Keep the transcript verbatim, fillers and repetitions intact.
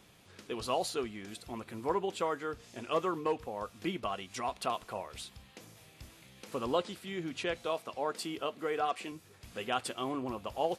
It was also used on the convertible Charger and other Mopar B-body drop-top cars. For the lucky few who checked off the R T upgrade option, they got to own one of the all